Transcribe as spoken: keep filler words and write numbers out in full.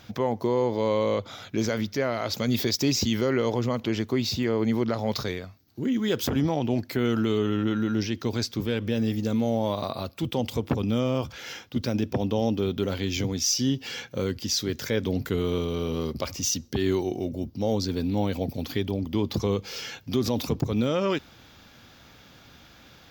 On peut encore euh, les inviter à, à se manifester s'ils veulent rejoindre le GECO ici euh, au niveau de la rentrée. Oui, oui, absolument. Donc euh, le, le, le GECO reste ouvert bien évidemment à, à tout entrepreneur, tout indépendant de, de la région ici, euh, qui souhaiterait donc euh, participer au, au groupement, aux événements et rencontrer donc d'autres, d'autres entrepreneurs.